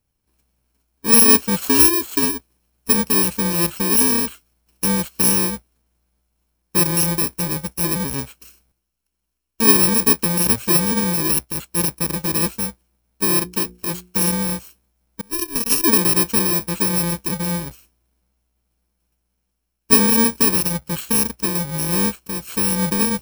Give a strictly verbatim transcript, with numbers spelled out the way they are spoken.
La deficiencia en que las universidades han estado perdiendo los derechos. Y lo único que me refiero inmediato por por eso, porque estamos limitando el derecho a la educación de nuestros niños. También para garantizar que los maestros sean bien